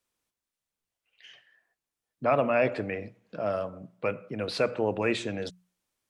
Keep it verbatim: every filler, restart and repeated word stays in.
Not a myectomy, um, but, you know, septal ablation is